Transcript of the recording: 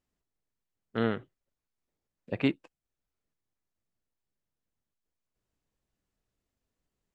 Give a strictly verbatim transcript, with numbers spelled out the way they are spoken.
امم. اكيد.